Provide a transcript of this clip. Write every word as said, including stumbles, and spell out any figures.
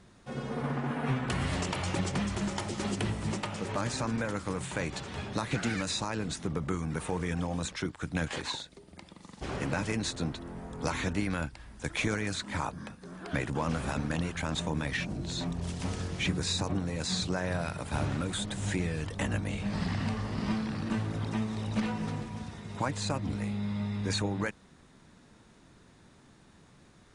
But by some miracle of fate, Lacedaemon silenced the baboon before the enormous troop could notice. In that instant, Lacedaemon, the curious cub, made one of her many transformations. She was suddenly a slayer of her most feared enemy. Quite suddenly, this already